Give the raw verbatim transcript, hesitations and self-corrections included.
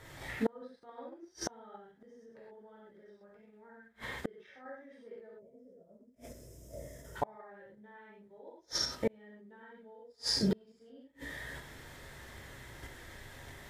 Most phones, uh, this is an old one that doesn't work anymore. The chargers that go into them are nine volts, and nine volts D C.